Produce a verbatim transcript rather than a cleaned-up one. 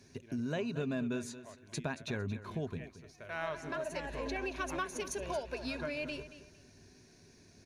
Labour members to back Jeremy Corbyn. Massive. Jeremy has massive support, but you really...